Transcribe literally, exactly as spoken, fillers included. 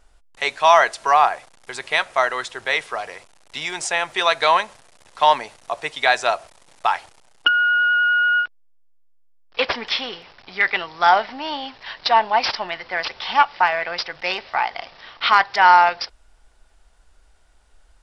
Hey, Car, it's Bry. There's a campfire at Oyster Bay Friday. Do you and Sam feel like going? Call me. I'll pick you guys up. Bye. It's McKee. You're gonna love me. John Weiss told me that there was a campfire at Oyster Bay Friday. Hot dogs,